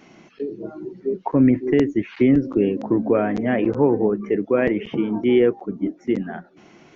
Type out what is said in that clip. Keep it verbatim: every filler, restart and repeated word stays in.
komite zishinzwe kurwanya ihohoterwa rishingiye ku gitsina